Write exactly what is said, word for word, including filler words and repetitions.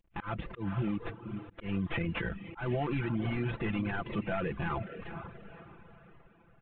absolute game changer. I won't even use dating apps without it now.